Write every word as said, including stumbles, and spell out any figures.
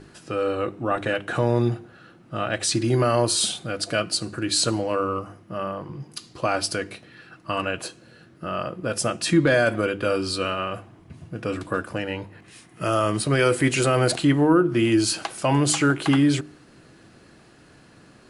The Roccat Kone uh, X C D mouse, that's got some pretty similar um, plastic on it. Uh, that's not too bad, but it does uh, it does require cleaning. Um, some of the other features on this keyboard, these thumbster keys.